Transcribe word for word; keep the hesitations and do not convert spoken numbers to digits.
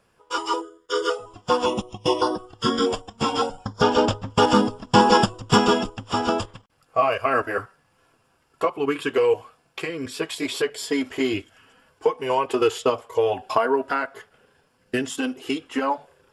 Hi, Hiram here. A couple of weeks ago, King sixty-six C P put me onto this stuff called PyroPak Instant Heat Gel.